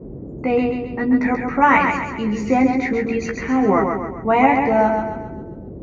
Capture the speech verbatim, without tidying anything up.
The Enterprise is sent to discover where the